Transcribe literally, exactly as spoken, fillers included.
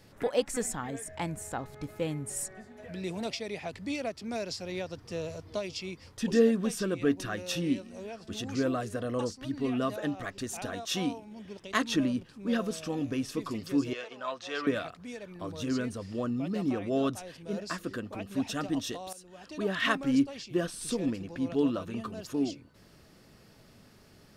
for exercise and self-defense. Today we celebrate Tai Chi. We should realize that a lot of people love and practice Tai Chi. Actually, we have a strong base for Kung Fu here in Algeria. Algerians have won many awards in African Kung Fu championships. We are happy there are so many people loving Kung Fu.